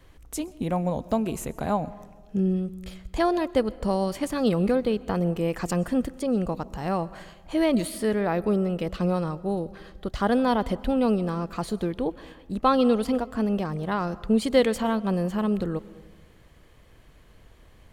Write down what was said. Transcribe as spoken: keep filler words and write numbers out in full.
특징? 이런 건 어떤 게 있을까요? 음, 태어날 때부터 세상이 연결돼 있다는 게 가장 큰 특징인 것 같아요. 해외 뉴스를 알고 있는 게 당연하고 또 다른 나라 대통령이나 가수들도 이방인으로 생각하는 게 아니라 동시대를 살아가는 사람들로